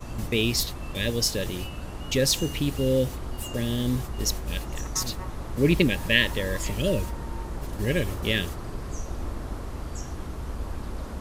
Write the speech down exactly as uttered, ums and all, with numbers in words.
based Bible study just for people from this podcast. What do you think about that, Derek? Solid. Great idea. Yeah.